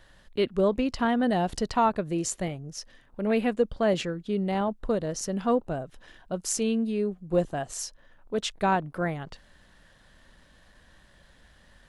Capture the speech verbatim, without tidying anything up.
It will be time enough to talk of these things when we have the pleasure you now put us in hope of, of seeing you with us, which God grant.